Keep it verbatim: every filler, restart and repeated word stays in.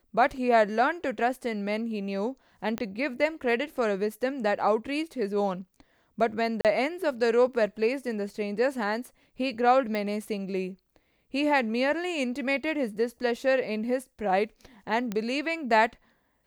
But he had learned to trust in men he knew, and to give them credit for a wisdom that outreached his own. But when the ends of the rope were placed in the stranger's hands, he growled menacingly. He had merely intimated his displeasure in his pride, and believing that